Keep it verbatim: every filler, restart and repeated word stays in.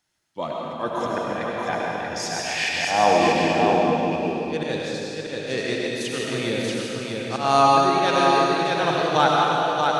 But our quarterback shall. It is. It is. It, it, it certainly is. Certainly is. Uh, you got a, you got a whole lot.